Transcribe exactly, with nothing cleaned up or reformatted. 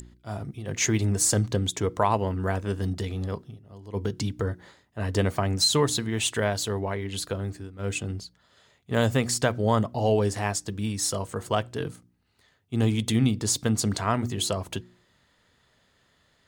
um, you know, treating the symptoms to a problem rather than digging a, you know, a little bit deeper and identifying the source of your stress or why you're just going through the motions. You know, I think step one always has to be self-reflective. You know, you do need to spend some time with yourself to